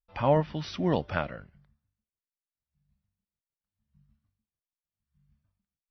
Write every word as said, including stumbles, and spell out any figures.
Powerful swirl pattern.